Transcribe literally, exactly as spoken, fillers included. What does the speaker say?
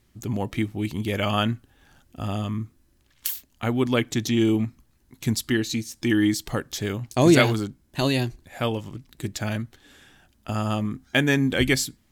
the more people we can get on. Um, I would like to do Conspiracy Theories Part Two. Oh yeah, that was a hell yeah, hell of a good time. Um, and then I guess